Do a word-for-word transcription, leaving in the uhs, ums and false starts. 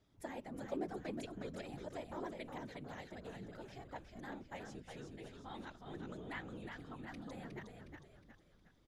ใจแต่มันก็ไม่ต้องเป็นจิกมือตัวเองเข้าใจว่ามันเป็นการทำลายตัวเองก็แค่แบบนั่งไปชิวๆในห้องอ่ะมึงนั่งมึงนั่งห้องนั่งเล่น